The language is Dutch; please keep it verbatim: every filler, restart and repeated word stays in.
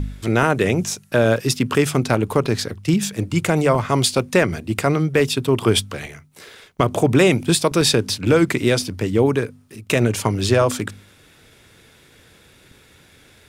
nadenkt, uh, is die prefrontale cortex actief en die kan jouw hamster temmen. Die kan hem een beetje tot rust brengen. Maar het probleem, dus dat is het leuke eerste periode. Ik ken het van mezelf. Ik